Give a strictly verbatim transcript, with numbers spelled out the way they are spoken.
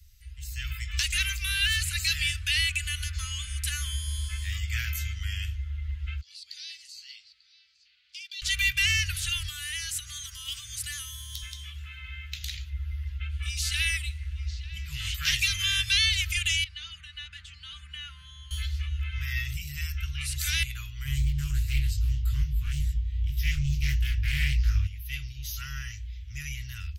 I got off my ass, I got me a bag, and I left my old town. Yeah, you got to, man. It's crazy. Even Jimmy Man, I'm showing my ass on all of my hoes now. He's shady. He going crazy. I got my man, if you didn't know, then I bet you know now. Man, he had to leave the city, though, man. You know the haters gonna come for you. You feel me? He got that bag now. You feel me? You signed millionaire.